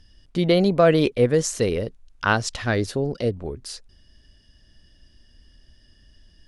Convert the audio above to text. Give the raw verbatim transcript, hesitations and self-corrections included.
"Did anybody ever see it?" asked Hazel Edwards.